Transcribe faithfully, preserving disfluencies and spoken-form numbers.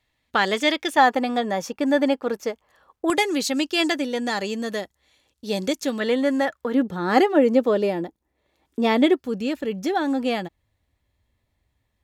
പലചരക്ക് സാധനങ്ങൾ നശിക്കുന്നതിനെക്കുറിച്ച് ഉടൻ വിഷമിക്കേണ്ടതില്ലെന്ന് അറിയുന്നത് എൻറെ ചുമലിൽ നിന്ന് ഒരു ഭാരം ഒഴിഞ്ഞ പോലെയാണ്. ഞാൻ ഒരു പുതിയ ഫ്രിഡ്ജ് വാങ്ങുകയാണ്.